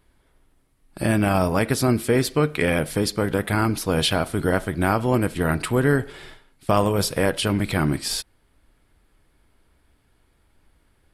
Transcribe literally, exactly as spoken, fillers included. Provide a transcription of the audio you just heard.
And uh, like us on Facebook at facebook.com slash hotfood graphic novel. And if you're on Twitter, follow us at Show Me Comics.